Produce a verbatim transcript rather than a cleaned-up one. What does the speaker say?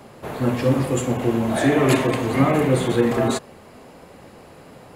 Znači ono što smo komunicirali, što smo znali da su zainteresirani.